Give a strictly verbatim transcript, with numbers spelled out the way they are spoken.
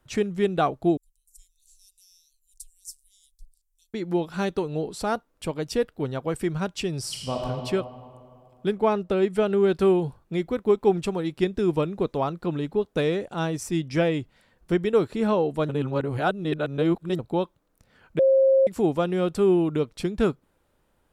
chuyên viên đạo cụ, bị buộc hai tội ngộ sát cho cái chết của nhà quay phim Hutchins vào tháng trước. Liên quan tới Vanuatu, nghị quyết cuối cùng trong một ý kiến tư vấn của Tòa án Công lý Quốc tế I C J về biến đổi khí hậu và nền ngoại đổi hạt nhân Liên Hợp Quốc. Để chính phủ Vanuatu được chứng thực